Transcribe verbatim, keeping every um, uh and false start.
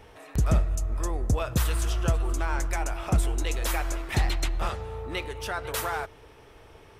Uh, grew up just a struggle, now I gotta hustle, nigga got the pack. Uh, nigga tried to ride.